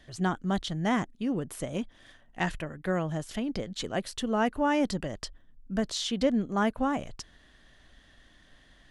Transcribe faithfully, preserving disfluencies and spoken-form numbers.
There's not much in that, you would say. After a girl has fainted, she likes to lie quiet a bit. But she didn't lie quiet.